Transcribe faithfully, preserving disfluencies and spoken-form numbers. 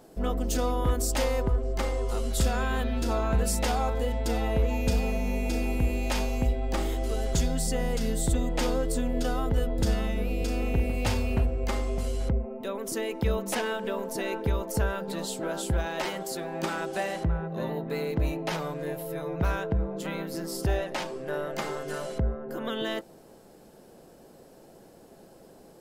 No control, unstable. I'm trying hard to stop the day, but you said it's too good to numb the pain. Don't take your time, don't take your time, just rush right into my bed. Oh baby, come and feel my dreams instead. No, no, no, come on, let